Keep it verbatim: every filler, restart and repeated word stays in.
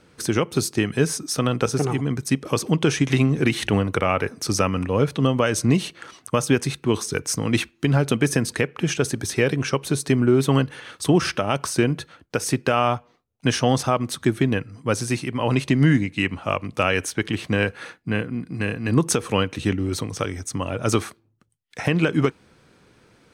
Jobsystem ist, sondern dass es genau. eben im Prinzip aus unterschiedlichen Richtungen gerade zusammenläuft und man weiß nicht, was wird sich durchsetzen. Und ich bin halt so ein bisschen skeptisch, dass die bisherigen Jobsystemlösungen so stark sind, dass sie da eine Chance haben zu gewinnen, weil sie sich eben auch nicht die Mühe gegeben haben, da jetzt wirklich eine, eine, eine, eine nutzerfreundliche Lösung, sage ich jetzt mal. Also Händler über